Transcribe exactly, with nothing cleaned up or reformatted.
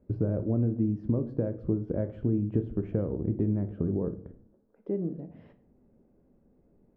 was that one of the smokestacks was actually just for show. It didn't actually work. It didn't.